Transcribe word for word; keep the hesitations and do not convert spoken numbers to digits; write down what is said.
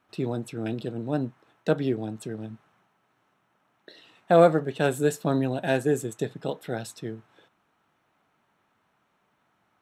T one through n given one, W one through n. However, because this formula as is is difficult for us to